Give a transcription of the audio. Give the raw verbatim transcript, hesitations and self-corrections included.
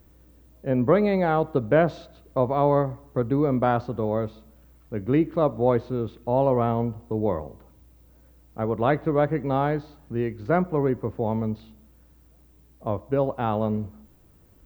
In bringing out the best of our Purdue ambassadors, the Glee Club voices all around the world, I would like to recognize the exemplary performance of Bill Allen,